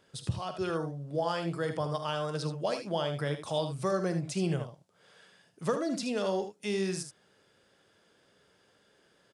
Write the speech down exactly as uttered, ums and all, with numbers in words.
most popular wine grape on the island is a white wine grape called Vermentino. Vermentino is